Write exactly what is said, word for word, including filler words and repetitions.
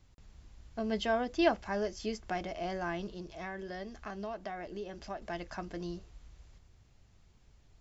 a majority of pilots used by the airline in Ireland are not directly employed by the company